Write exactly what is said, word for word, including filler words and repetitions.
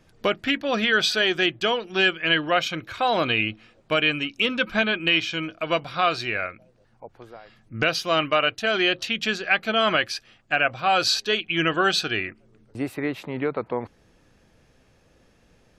But people here say they don't live in a Russian colony, but in the independent nation of Abkhazia. Beslan Baratelia teaches economics at Abkhaz State University.